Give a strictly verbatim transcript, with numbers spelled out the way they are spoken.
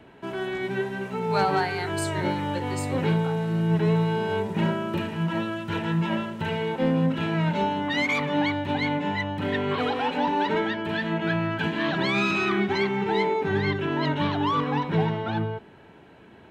Well, I am screwed, but this will be fun.